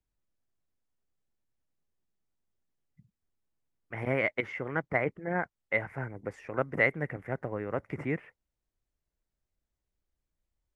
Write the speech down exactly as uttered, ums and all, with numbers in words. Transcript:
ما هي الشغلانه بتاعتنا، إيه، فاهمك، بس الشغلانات بتاعتنا كان فيها تغيرات كتير.